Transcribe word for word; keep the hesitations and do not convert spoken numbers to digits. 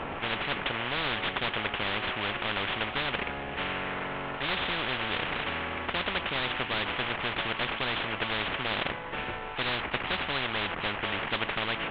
in an attempt to merge quantum mechanics with our notion of gravity. The issue is this. Quantum mechanics provides physicists with explanations of the very small. It has successfully made sense of these subatomic